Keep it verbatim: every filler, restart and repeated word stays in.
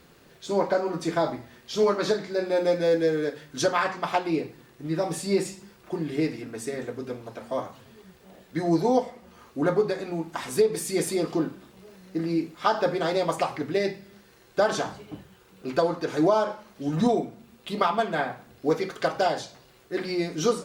شنو هو القانون الانتخابي، شنو هو المجال الجماعات المحليه، النظام السياسي. كل هذه المسائل لابد من نطرحوها بوضوح، ولابد انه الاحزاب السياسيه الكل اللي حتى بين عيني مصلحه البلاد ترجع لدوله الحوار. واليوم كيما عملنا وثيقه كرتاج اللي جزء